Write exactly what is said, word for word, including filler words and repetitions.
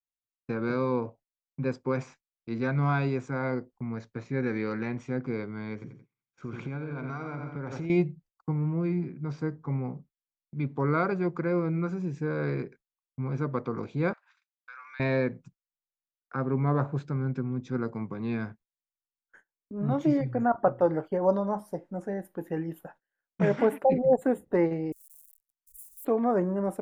te veo después. Y ya no hay esa como especie de violencia que me surgía de la nada, pero así como muy, no sé, como bipolar, yo creo, no sé si sea eh, como esa patología, me abrumaba justamente mucho la compañía, No diría que muchísimo. una patología, bueno, no sé, no soy especialista. Pero pues tal vez este, uno de niño no se